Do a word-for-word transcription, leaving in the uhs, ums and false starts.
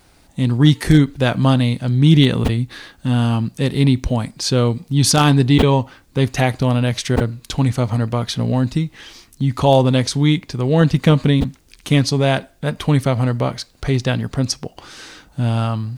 and recoup that money immediately um, at any point. So you sign the deal, they've tacked on an extra twenty-five hundred bucks in a warranty. You call the next week to the warranty company, cancel that, that twenty-five hundred bucks pays down your principal. Um,